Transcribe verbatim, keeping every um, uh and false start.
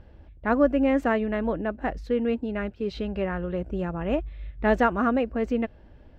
ဒါကိုသင်ခန်းစာယူနိုင်မှုနှစ်ဖက်ဆွေးနွေးညှိနှိုင်းဖြေရှင်းခဲ့တာလို့လည်းသိရပါတယ်။ဒါကြောင့်မဟာမိတ်ဖွဲ့စည်း